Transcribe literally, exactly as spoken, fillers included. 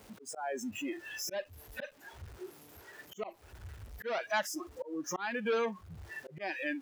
as high as you can. Set, hit, jump. Good, excellent. What we're trying to do, again, and